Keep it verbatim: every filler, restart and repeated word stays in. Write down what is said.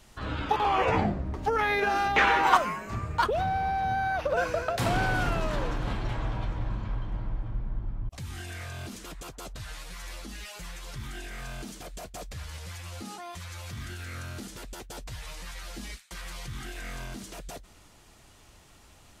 Freedom!